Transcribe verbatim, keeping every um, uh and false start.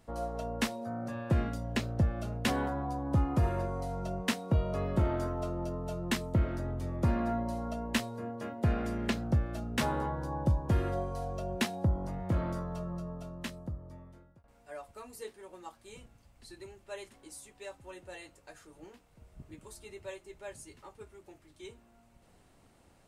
Alors comme vous avez pu le remarquer, ce démonte palette est super pour les palettes à chevrons, mais pour ce qui est des palettes épales c'est un peu plus compliqué.